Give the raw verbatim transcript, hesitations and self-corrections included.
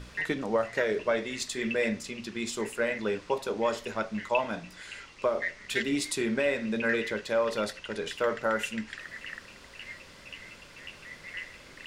Couldn't work out why these two men seemed to be so friendly and what it was they had in common. But to these two men, the narrator tells us, because it's third person,